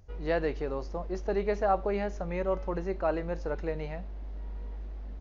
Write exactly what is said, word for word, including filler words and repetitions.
यह देखिए दोस्तों, इस तरीके से आपको यह समीर और थोड़ी सी काली मिर्च रख लेनी है।